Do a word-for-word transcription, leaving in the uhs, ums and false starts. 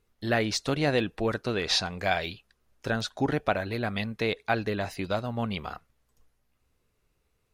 La historia del puerto de Shanghái transcurre paralelamente al de la ciudad homónima.